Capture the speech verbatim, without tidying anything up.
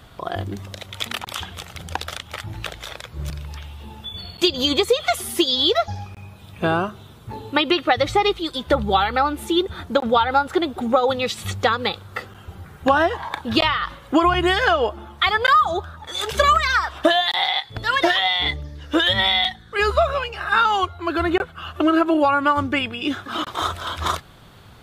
Did you just eat the seed? Yeah. My big brother said if you eat the watermelon seed, the watermelon's gonna grow in your stomach. What? Yeah. What do I do? I don't know. Throw it up. Throw it up. It's not coming out. Am I gonna get? I'm gonna have a watermelon baby.